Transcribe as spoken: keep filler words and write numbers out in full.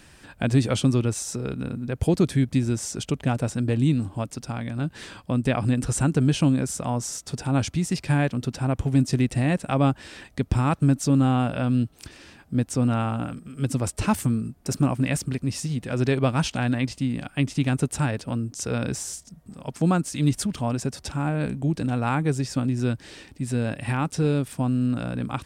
natürlich auch schon so das, der Prototyp dieses Stuttgarters in Berlin heutzutage, ne? Und der auch eine interessante Mischung ist aus totaler Spießigkeit und totaler Provinzialität, aber gepaart mit so einer ähm, mit so einer, mit so was Toughem, das man auf den ersten Blick nicht sieht. Also der überrascht einen eigentlich die, eigentlich die ganze Zeit und äh, ist, obwohl man es ihm nicht zutraut, ist er total gut in der Lage, sich so an diese, diese Härte von äh, dem